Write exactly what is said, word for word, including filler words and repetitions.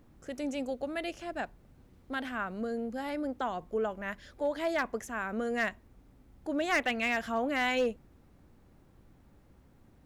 คือจริงๆกูก็ไม่ได้แค่แบบมาถามมึงเพื่อให้มึงตอบกูหรอกนะกูแค่อยากปรึกษามึงอ่ะกูไม่อยากแต่งงานกับเขาไง